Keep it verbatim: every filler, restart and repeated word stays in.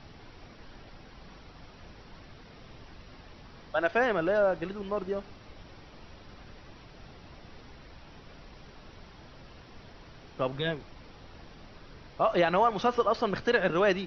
ما انا فاهم اللي هي جليد النار دي. اه طب جامد. اه يعني هو المسلسل اصلا مخترع الروايه دي.